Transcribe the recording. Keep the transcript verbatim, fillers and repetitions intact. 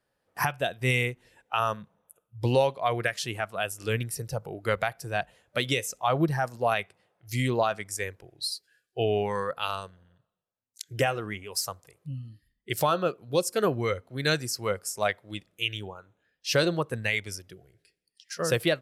have that there. Um, blog, I would actually have as learning center, but we'll go back to that. But yes, I would have like view live examples or um, gallery or something. Mm. If I'm a, what's going to work? We know this works like with anyone. Show them what the neighbors are doing. True. So if you had